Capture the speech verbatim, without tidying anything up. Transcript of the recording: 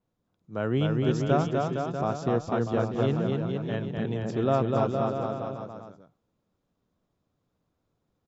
Marine Vista, Pasir Panjang Inn, and Peninsula Plaza.